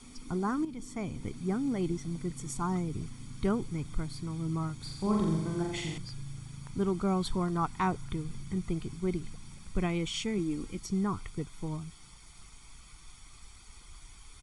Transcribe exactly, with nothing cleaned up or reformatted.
Allow me to say that young ladies in good society don't make personal remarks or deliver lectures. Little girls who are not out do and think it witty, but I assure you it's not good form.